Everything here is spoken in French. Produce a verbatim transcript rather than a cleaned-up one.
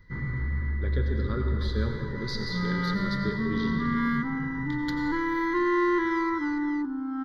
La cathédrale conserve pour l'essentiel son aspect originel.